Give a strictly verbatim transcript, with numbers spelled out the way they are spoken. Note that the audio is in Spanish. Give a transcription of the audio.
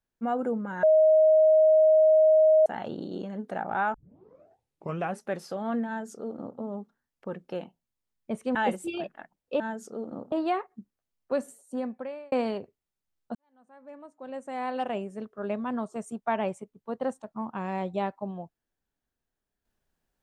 como abrumada ahí en el trabajo, con las personas, o, o ¿por qué? Es que, A ver, es si que cuéntame. e- Más, o- ella, pues siempre, eh, o sea, no sabemos cuál sea la raíz del problema. No sé si para ese tipo de trastorno haya como